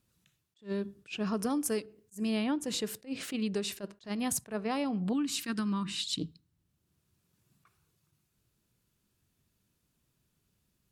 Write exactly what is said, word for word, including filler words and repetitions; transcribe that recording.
Czy przechodzące, zmieniające się w tej chwili doświadczenia sprawiają ból świadomości?